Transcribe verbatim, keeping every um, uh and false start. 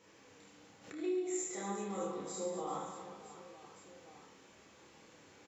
Please tell me how to cook soba.